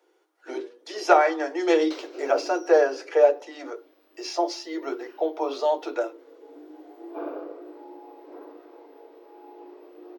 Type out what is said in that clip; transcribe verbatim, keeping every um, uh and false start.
Le design numérique est la synthèse créative et sensible des composantes d'un